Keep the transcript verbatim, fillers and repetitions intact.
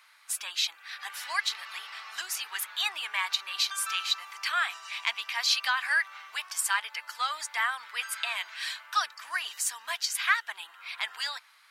station. Unfortunately, Lucy was in the imagination station at the time, and because she got hurt, Wit decided to close down Wit's End. Good grief, so much is happening, and we'll